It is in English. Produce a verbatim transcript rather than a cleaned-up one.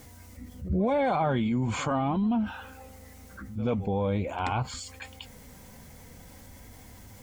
"Where are you from?" the boy asked.